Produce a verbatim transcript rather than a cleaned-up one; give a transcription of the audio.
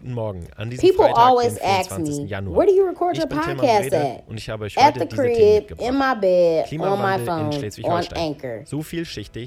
Morgen an diesem People Freitag, always den vierundzwanzigsten Januar. Where do you record your podcast at? Und ich habe euch at heute the crib, diese Themen mitgebracht. In my bed, on my phone, on Anchor. So vielschichtig.